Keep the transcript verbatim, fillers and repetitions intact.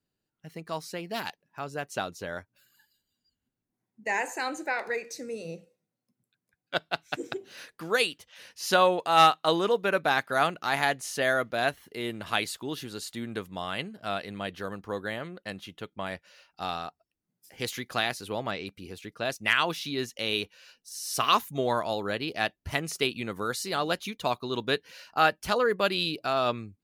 I think I'll say that. How's that sound, Sarah? That sounds about right to me. Great. So uh, a little bit of background. I had Sarah Beth in high school. She was a student of mine uh, in my German program, and she took my uh, history class as well, my A P history class. Now she is a sophomore already at Penn State University. I'll let you talk a little bit. Uh, tell everybody um,